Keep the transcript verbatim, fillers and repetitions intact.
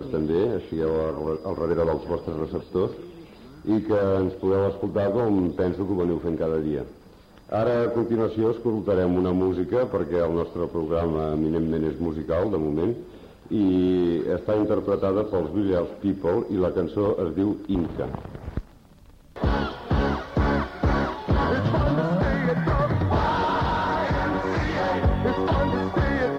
també, sigueu al darrere dels vostres receptors i que ens podeu escoltar com penso que ho veniu fent cada dia. Ara, a continuació, escoltarem una música perquè el nostre programa eminentment és musical, de moment, i està interpretada pels Village People i la cançó es diu Inca. It's fun to stay at